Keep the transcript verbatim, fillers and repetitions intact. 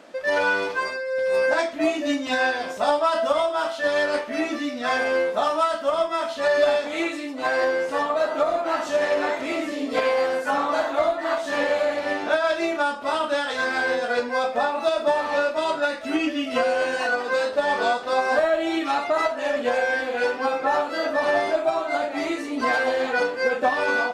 La cuisinière, ça va au marché, la cuisinière, ça va au marché. La cuisinière, ça va au marché, la cuisinière, ça va au marché. Elle y va par derrière et moi par devant, devant la cuisinière de temps en temps. Elle y va par derrière et moi par devant, devant la cuisinière de temps en temps.